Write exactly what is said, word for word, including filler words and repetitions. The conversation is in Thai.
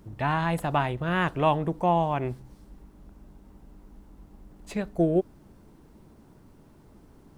ได้สบายมากลองดูก่อนเชื่อกู